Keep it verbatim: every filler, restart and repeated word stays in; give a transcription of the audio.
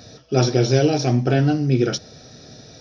Les gaseles emprenen migracions.